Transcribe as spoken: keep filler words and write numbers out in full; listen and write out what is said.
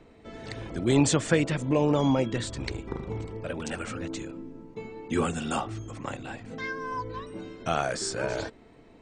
The winds of fate have blown on my destiny, but I will never forget you. You are the love of my life. Ah, sir.